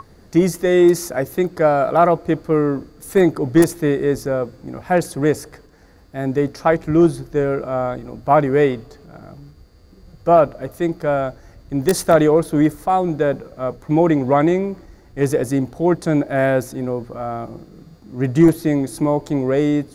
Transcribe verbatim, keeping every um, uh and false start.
These days, I think uh, a lot of people think obesity is a you know, health risk, and they try to lose their uh, you know, body weight. Um, but I think uh, in this study also we found that uh, promoting running is as important as you know, uh, reducing smoking rates